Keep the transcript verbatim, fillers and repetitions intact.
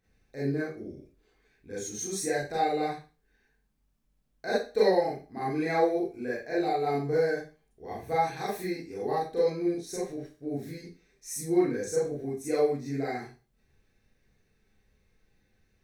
ene o. Le susu sia ta la, etɔ mamlɛawo le elalam be wòava hafi yewoatɔ nu seƒoƒovi siwo le seƒoƒotiawo dzi la.